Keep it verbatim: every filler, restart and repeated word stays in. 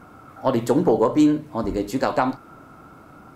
我哋總部嗰邊，我哋嘅主教監